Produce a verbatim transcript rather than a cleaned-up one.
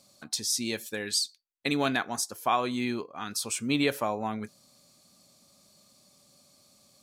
to see if there's anyone that wants to follow you on social media, follow along with